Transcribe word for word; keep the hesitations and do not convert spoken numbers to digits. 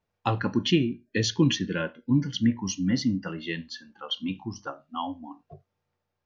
El caputxí és considerat un dels micos més intel·ligents entre els micos del Nou Món.